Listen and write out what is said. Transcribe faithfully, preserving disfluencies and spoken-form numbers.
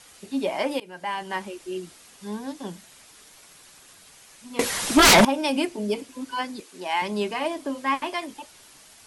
Chứ dễ gì mà ba anh ma thì gì. Ừm. Với lại thấy Negip cũng dễ thương hơn, dạ, nhiều cái tương tác á, nhiều cái